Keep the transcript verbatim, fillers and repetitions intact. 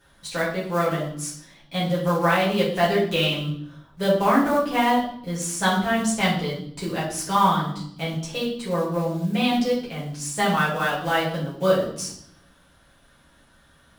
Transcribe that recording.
destructive rodents, and a variety of feathered game, the barn door cat is sometimes tempted to abscond and take to a romantic and semi-wild life in the woods.